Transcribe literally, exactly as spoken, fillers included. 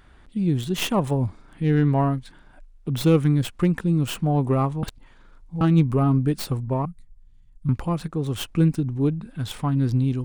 "You used a shovel," he remarked, observing a sprinkling of small gravel, tiny brown bits of bark, and particles of splintered wood as fine as needles.